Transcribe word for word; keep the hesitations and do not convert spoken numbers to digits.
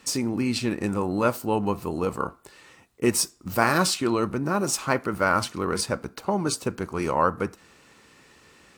lesion in the left lobe of the liver. It's vascular, but not as hypervascular as hepatomas typically are, but